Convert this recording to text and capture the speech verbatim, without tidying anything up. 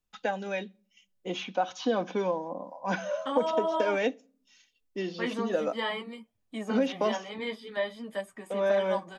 Père Noël. Et je suis partie un peu en, en oh cacahuète. Et j'ai ouais, fini là-bas. Ils ont dû bien aimer. Ils ont ouais, dû bien l'aimer, j'imagine, parce que c'est ouais, pas le ouais. genre de